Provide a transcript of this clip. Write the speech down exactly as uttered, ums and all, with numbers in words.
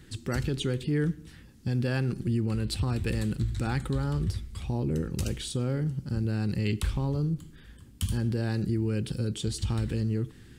brackets right here, and then you want to type in background color like so, and then a colon, and then you would uh, just type in your